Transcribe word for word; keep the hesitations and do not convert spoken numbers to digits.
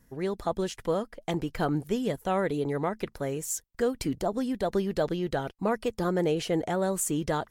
real published book and become the authority in your marketplace, go to w w w dot market domination l l c dot